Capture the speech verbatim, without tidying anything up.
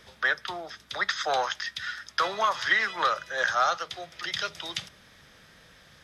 Momento muito forte. Então, uma vírgula errada complica tudo.